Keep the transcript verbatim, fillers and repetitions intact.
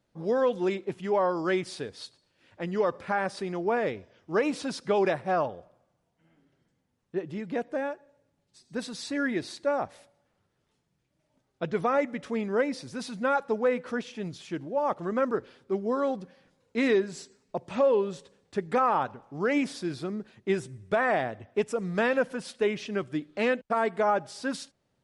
worldly if you are a racist and you are passing away. Racists go to hell. Do you get that? This is serious stuff. A divide between races. This is not the way Christians should walk. Remember, the world is opposed to God. Racism is bad. It's a manifestation of the anti-God system.